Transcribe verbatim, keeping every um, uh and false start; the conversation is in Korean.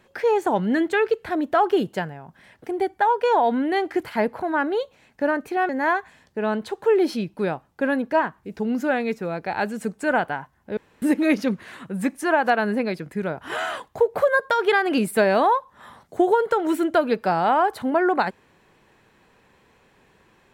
토크에서 없는 쫄깃함이 떡에 있잖아요. 근데 떡에 없는 그 달콤함이 그런 티라미수나 그런 초콜릿이 있고요. 그러니까 이 동서양의 조화가 아주 적절하다. 생각이 좀 적절하다라는 생각이 좀 들어요. 코코넛 떡이라는 게 있어요. 그건 또 무슨 떡일까? 정말로 맛